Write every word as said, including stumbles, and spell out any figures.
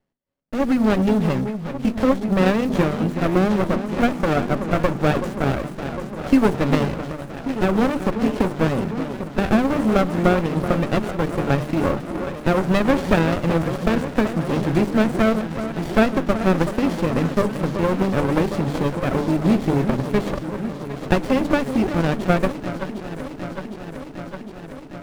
Everyone knew him. He coached Marion Jones along with a plethora of other bright stars. He was the man. I wanted to pick his brain. I always loved learning from the experts in my field. I was never shy and was the first person to introduce myself and strike up a conversation in hopes of building a relationship that would be mutually beneficial. I changed my seat when I tried to